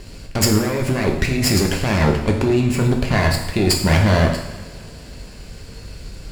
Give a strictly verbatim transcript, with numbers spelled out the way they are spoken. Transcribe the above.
As a ray of light pierces a cloud, a gleam from the past pierced my heart.